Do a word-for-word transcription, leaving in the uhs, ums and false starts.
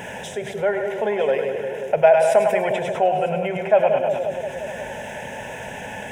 speaks very clearly about something which is called the New Covenant.